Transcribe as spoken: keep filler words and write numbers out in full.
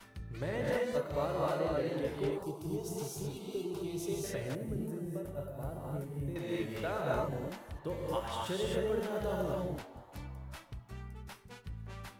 मैं जब अखबार वाले लड़के को इतने सटीक तरीके से पहली मंजिल पर अखबार फेंकते देखता हूँ तो आश्चर्य में पड़ जाता हूँ।